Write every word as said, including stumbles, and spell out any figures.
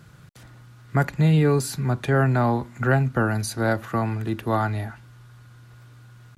MacNeill's maternal grandparents were from Lithuania.